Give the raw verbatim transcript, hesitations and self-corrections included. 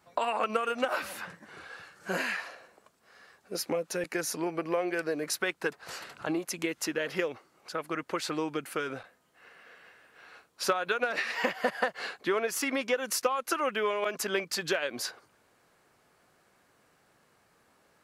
Oh, not enough. This might take us a little bit longer than expected. I need to get to that hill, so I've got to push a little bit further. So I don't know, do you want to see me get it started, or do you want to link to James?